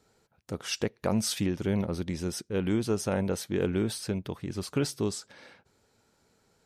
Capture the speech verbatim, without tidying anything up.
Da steckt ganz viel drin, also dieses Erlösersein, dass wir erlöst sind durch Jesus Christus.